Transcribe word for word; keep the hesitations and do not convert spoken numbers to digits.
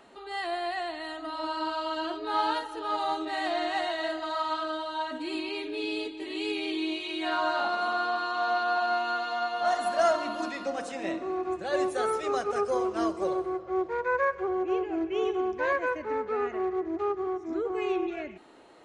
Zdravica svima tako naokolo. Vino, vino, dvadeset drugara. Sluga im je.